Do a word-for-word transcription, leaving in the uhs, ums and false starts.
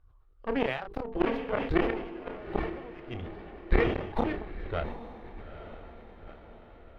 তবে এত পরিষ্কার ট্রেন ট্রেন খুবই পরিষ্কার।